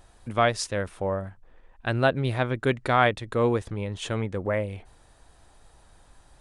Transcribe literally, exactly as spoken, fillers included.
advice, therefore, and let me have a good guide to go with me and show me the way.